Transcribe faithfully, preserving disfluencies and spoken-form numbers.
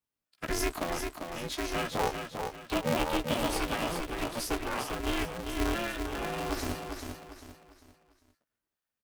Riziko, riziko, čiže to, to, to, toto sa dá, toto sa dá, nie, nie,